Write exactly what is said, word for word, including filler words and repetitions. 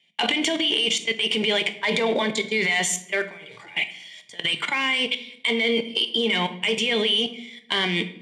Up until the age that they can be like, I don't want to do this, they're going to cry. So they cry, and then, you know, ideally, um,